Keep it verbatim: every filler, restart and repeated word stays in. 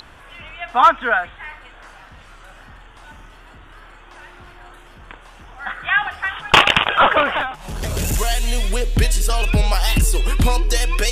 Sponsor us. Brand new whip, bitches all up on my axle. Pump that bass.